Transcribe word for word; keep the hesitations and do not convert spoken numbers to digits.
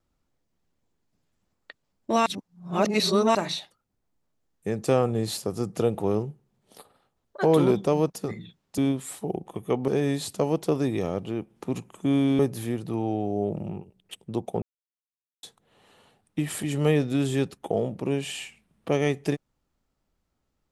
Olá, olá, nisso, como estás? Então, nisso está tudo tranquilo. Está Olha, tudo. estava-te de fogo, acabei, estava-te a ligar porque acabei de vir do, do con- e fiz meia dúzia de compras, paguei trinta